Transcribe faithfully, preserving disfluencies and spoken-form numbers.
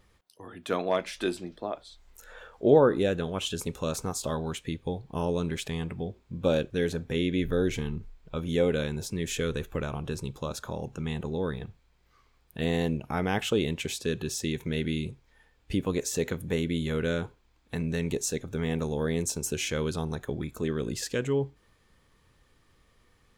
Or don't watch Disney Plus. Or, yeah, don't watch Disney Plus, not Star Wars people. All understandable. But there's a baby version of Yoda in this new show they've put out on Disney Plus called The Mandalorian. And I'm actually interested to see if maybe people get sick of Baby Yoda and then get sick of The Mandalorian since the show is on like a weekly release schedule.